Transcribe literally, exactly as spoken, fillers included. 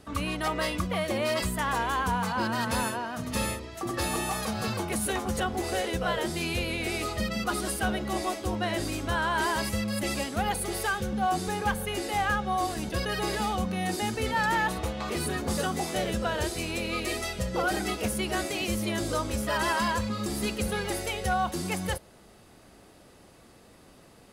A mí no me interesa, que soy mucha mujer para ti, mas no saben cómo tú me mimas. Sé que no eres un santo, pero así te amo y yo te doy lo que me pidas. Que soy mucha mujer para ti, por mí que sigan diciendo misa. Si quiso el destino que estés